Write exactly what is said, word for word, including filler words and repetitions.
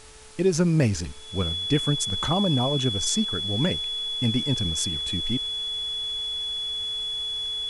It is amazing what a difference the common knowledge of a secret will make in the intimacy of two people.